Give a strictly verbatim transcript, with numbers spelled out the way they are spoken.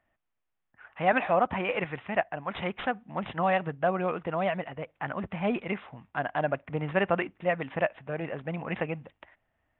هيعمل حوارات، هيقرف الفرق. انا ما قلتش هيكسب، ما قلتش ان هو ياخد الدوري، ولا قلت ان هو يعمل اداء، انا قلت هيقرفهم. انا انا بك... بالنسبه لي طريقه لعب الفرق في الدوري الاسباني مقرفه جدا.